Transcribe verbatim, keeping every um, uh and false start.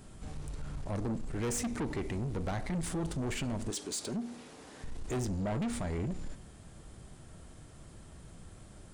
or the reciprocating, the back and forth motion of this piston is modified